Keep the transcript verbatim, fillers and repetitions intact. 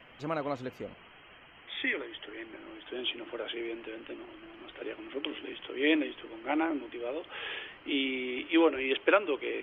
semana con la selección. Sí, yo lo he visto bien, lo he visto bien. Si no fuera así, evidentemente no, no, no estaría con nosotros. Lo he visto bien, lo he visto con ganas, motivado y, y bueno, y esperando que